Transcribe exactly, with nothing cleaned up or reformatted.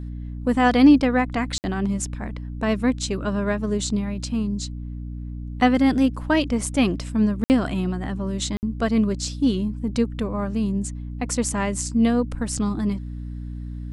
without any direct action on his part by virtue of a revolutionary change, evidently quite distinct from the real aim of the evolution, but in which he, the Duc d'Orleans, exercised no personal initiative.